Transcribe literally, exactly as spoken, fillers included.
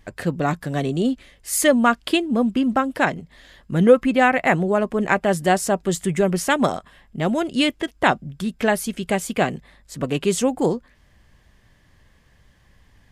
kebelakangan ini semakin membimbangkan. Menurut P D R M, walaupun atas dasar persetujuan bersama, namun ia tetap diklasifikasikan sebagai kes rogol